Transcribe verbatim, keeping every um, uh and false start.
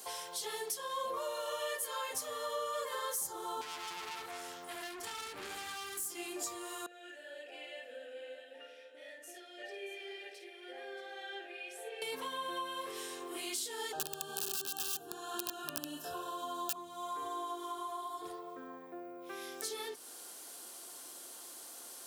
Gentle words are to the soul, and a blessing to the giver, and so dear to the receiver. We should never withhold. Gentle